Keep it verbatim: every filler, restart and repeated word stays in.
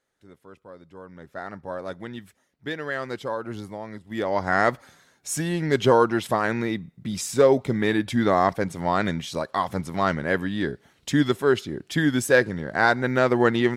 to the first part of the Jordan McFadden part, like when you've been around the Chargers as long as we all have, seeing the Chargers finally be so committed to the offensive line, and she's like offensive lineman every year, to the first year, to the second year, adding another one even